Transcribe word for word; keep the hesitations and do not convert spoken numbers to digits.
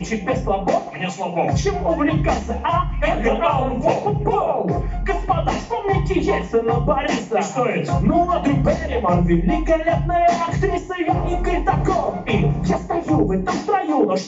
Без слабо, мне слабо. Чем увлекаться, а? Это аурфутбол. Господа, вспомните Ельцина Бориса. И что это? Ну, а Дрю Берримор, великолепная актриса. Я Игорь Таков, и я стою в этом строю, но